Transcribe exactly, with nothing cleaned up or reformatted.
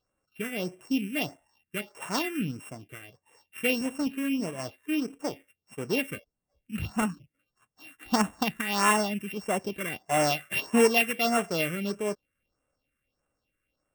Jag är kille. Jag kan sånt här. Tjejer som sjunger är skitpop. Så det är så. Jag är inte så säker på det. Hur läget är hos er? Hur ni på